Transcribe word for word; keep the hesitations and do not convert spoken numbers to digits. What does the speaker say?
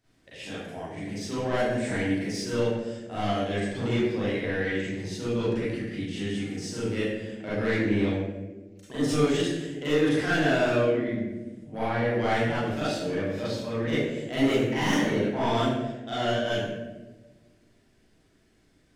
at Chinook Farms. You can still ride the train. You can still, uh, there's plenty of play areas. You can still go pick your peaches. You can still get a great meal. And so it was just, it was kind of, why, why have a festival? We have a festival every day. And they've added on uh, a